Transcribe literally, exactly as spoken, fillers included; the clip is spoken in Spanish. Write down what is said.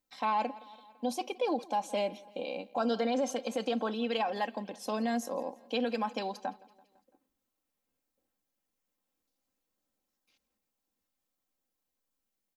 viajar. No sé qué te gusta hacer eh, cuando tenés ese, ese tiempo libre, hablar con personas o qué es lo que más te gusta.